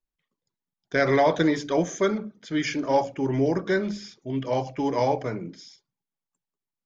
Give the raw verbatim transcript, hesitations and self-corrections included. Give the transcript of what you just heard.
Der Laden ist offen zwischen acht Uhr morgens und acht Uhr abends.